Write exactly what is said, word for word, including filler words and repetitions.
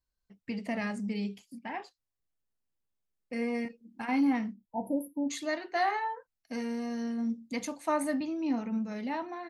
Biri terazi, biri ikizler. Ee, aynen. Ateş burçları da e, ya çok fazla bilmiyorum böyle ama